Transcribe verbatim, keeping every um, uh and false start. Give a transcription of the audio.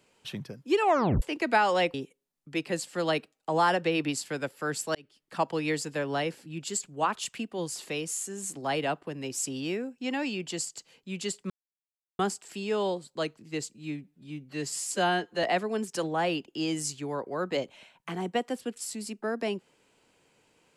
Washington. You know, think about like, because for like a lot of babies for the first like couple years of their life, you just watch people's faces light up when they see you. You know, you just, you just must feel like this, you, you, the sun, the, everyone's delight is your orbit. And I bet that's what Susie Burbank